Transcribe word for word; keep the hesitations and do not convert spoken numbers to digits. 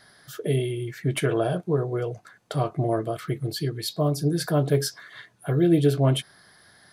a future lab where we'll talk more about frequency response. In this context, I really just want you